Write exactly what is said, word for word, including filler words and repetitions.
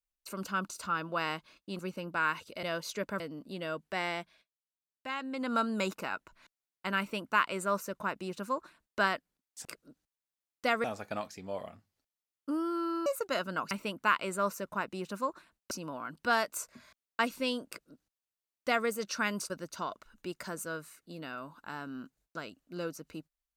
from time to time where you everything back, you know, strip and, you know, bare, bare minimum makeup. And I think that is also quite beautiful. But there sounds like an oxymoron. Mm, it's a bit of an oxymoron. I think that is also quite beautiful. Oxymoron. But I think there is a trend for the top because of, you know, um, like loads of people